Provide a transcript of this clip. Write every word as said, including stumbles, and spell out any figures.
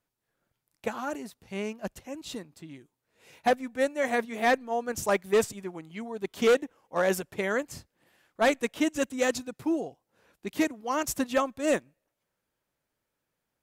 God is paying attention to you. Have you been there? Have you had moments like this, either when you were the kid or as a parent? Right? The kid's at the edge of the pool. The kid wants to jump in.